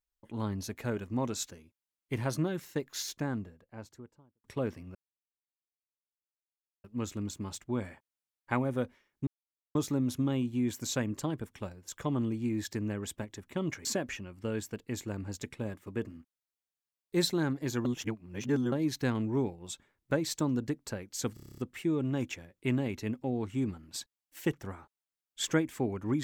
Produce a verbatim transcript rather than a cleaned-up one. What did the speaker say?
outlines a code of modesty, it has no fixed standard as to a type of clothing that Muslims must wear. However, Muslims may use the same type of clothes commonly used in their respective countries, with the exception of those that Islam has declared forbidden. Islam is a religion that lays down rules based on the dictates of the pure nature innate in all humans, fitra, straightforward reason.